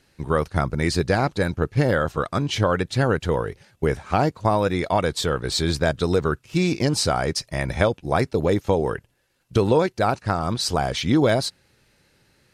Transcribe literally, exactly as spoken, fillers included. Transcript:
Growth companies adapt and prepare for uncharted territory with high-quality audit services that deliver key insights and help light the way forward. Deloitte.com slash U S